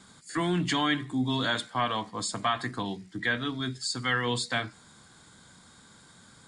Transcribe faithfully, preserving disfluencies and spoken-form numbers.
Throne joined Google as part of a sabbatical, together with Severo Stanford.